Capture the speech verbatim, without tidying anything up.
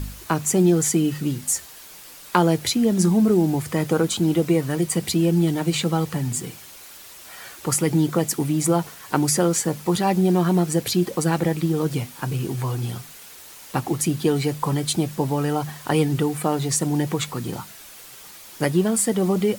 a cenil si jich víc. Ale příjem z humrů mu v této roční době velice příjemně navyšoval penzi. Poslední klec uvízla a musel se pořádně nohama vzepřít o zábradlí lodě, aby ji uvolnil. Pak ucítil, že konečně povolila a jen doufal, že se mu nepoškodila. Zadíval se do vody